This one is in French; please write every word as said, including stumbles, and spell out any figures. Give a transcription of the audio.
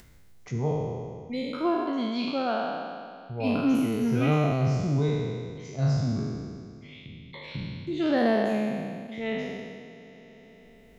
Tu vois? Mais quoi? J'ai dit quoi? Voilà, c'est c'est vraiment un souhait, c'est un souhait. Toujours dans la rêve.